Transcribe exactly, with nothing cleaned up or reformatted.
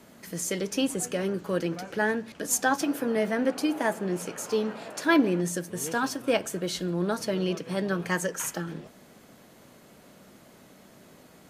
Facilities is going according to plan, but starting from November two thousand sixteen, timeliness of the start of the exhibition will not only depend on Kazakhstan.